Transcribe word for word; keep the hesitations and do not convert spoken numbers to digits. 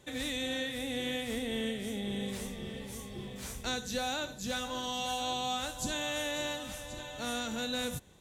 عجب جماعت اهل